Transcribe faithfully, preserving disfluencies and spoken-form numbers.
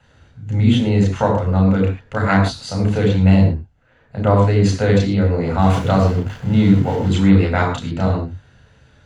The mutineers' prop numbered perhaps some thirty men, and of these thirty only half a dozen knew what was really about to be done.